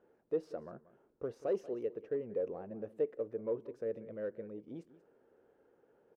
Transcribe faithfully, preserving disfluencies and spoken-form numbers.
This summer, precisely at the trading deadline in the thick of the most exciting American League East,